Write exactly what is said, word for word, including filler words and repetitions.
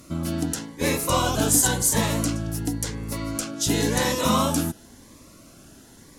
Before the sunset, children of